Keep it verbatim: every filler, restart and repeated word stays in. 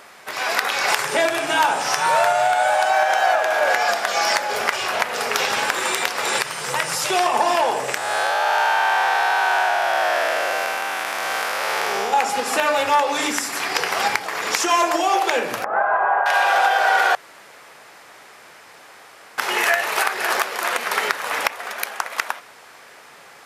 Kevin Nash. And Scott Hall. Last but certainly not least, Sean Waldman.